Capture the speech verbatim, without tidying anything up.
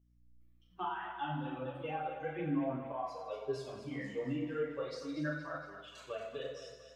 Hi, I'm Lou, and if you have a dripping Moen faucet like this one here, you'll need to replace the inner cartridge like this.